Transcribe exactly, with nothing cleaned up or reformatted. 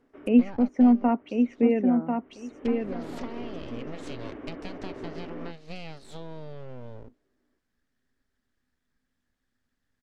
É isso que você não está a perceber. Não está a perceber. Eu sei, imagina, eu tentei fazer uma vez o...